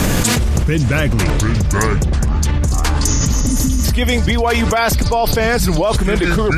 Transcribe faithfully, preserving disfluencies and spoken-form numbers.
Ben Bagley. Ben Bagley. It's giving B Y U basketball fans and welcome into Cougar